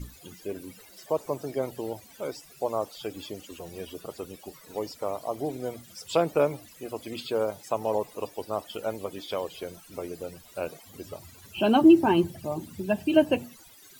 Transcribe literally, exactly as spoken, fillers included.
Serwik. Skład kontyngentu to jest ponad sześćdziesięciu żołnierzy, pracowników wojska, a głównym sprzętem jest oczywiście samolot rozpoznawczy M dwadzieścia osiem B jeden R. Szanowni Państwo, za chwilę